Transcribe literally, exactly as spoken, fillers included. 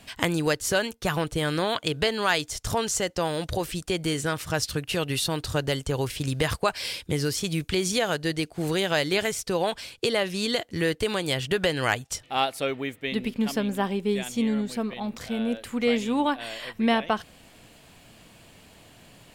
Annie Watson, quarante et un ans, et Ben Wright, trente-sept ans, ont profité des infrastructures du centre d'haltérophilie berquois, mais aussi du plaisir de découvrir les restaurants et la ville. Le témoignage de Ben Wright. Depuis que nous sommes arrivés ici, nous nous sommes entraînés tous les jours, mais à part